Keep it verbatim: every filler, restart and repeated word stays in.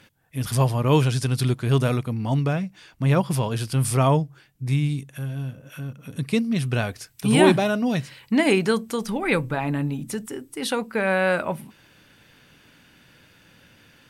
In het geval van Rosa zit er natuurlijk heel duidelijk een man bij. Maar in jouw geval is het een vrouw die uh, uh, een kind misbruikt. Dat ja. hoor je bijna nooit. Nee, dat, dat hoor je ook bijna niet. Het, het is ook... Uh, of...